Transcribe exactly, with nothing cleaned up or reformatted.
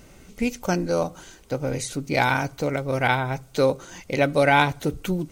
Pete, quando dopo aver studiato, lavorato, elaborato tutto